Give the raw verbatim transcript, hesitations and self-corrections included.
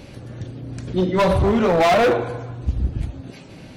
You, you want food or water?